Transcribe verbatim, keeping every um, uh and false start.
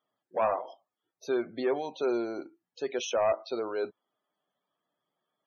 Wow. To be able to take a shot to the ribs